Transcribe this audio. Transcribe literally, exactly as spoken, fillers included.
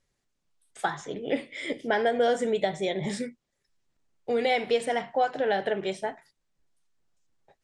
Fácil. Mandando dos invitaciones. Una empieza a las cuatro, la otra empieza